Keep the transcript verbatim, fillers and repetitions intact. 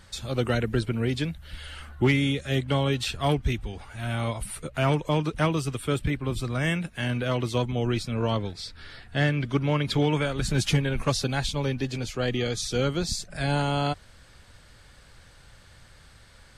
of the Greater Brisbane region. We acknowledge old people, our elders are the first people of the land and elders of more recent arrivals. And good morning to all of our listeners tuned in across the National Indigenous Radio Service. Uh,